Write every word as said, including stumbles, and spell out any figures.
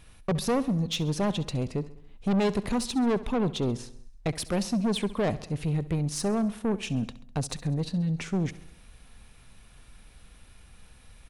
Observing that she was agitated, he made the customary apologies, expressing his regret if he had been so unfortunate as to commit an intrusion.